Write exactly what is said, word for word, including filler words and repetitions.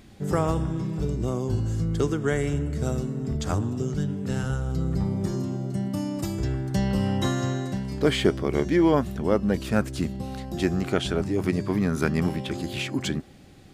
From below till the rain come tumbling down. To się porobiło, ładne kwiatki. Dziennikarz radiowy nie powinien za nie mówić jak jakiś uczeń.